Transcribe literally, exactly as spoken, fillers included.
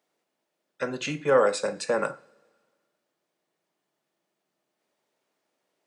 and the G P R S antenna.